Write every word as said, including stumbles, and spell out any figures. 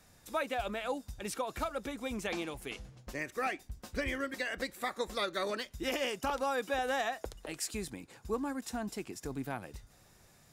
It's made out of metal and it's got a couple of big wings hanging off it. Sounds great. Plenty of room to get a big fuck off logo on it. Yeah, don't worry about that. Excuse me, will my return ticket still be valid?